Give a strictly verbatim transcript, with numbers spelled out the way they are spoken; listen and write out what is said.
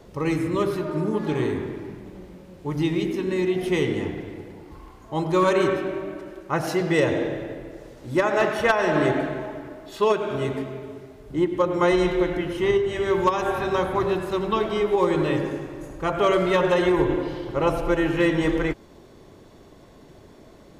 произносит мудрые, удивительные речения. Он говорит о себе: «Я начальник, сотник, и под моим попечением и властью находятся многие воины, которым я даю распоряжение приказа».